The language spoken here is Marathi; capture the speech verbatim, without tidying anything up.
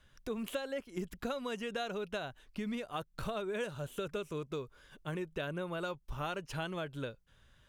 तुमचा लेख इतका मजेदार होता की मी अख्खा वेळ हसतच होतो आणि त्यानं मला फार छान वाटलं.